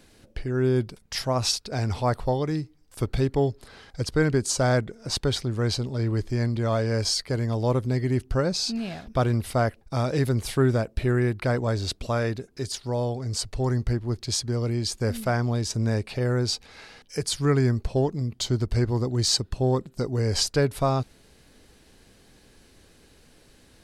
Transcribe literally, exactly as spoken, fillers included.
Period, trust and high quality for people. It's been a bit sad, especially recently with the N D I S getting a lot of negative press. Yeah. But in fact, uh, even through that period, Gateways has played its role in supporting people with disabilities, their mm. families and their carers. It's really important to the people that we support that we're steadfast.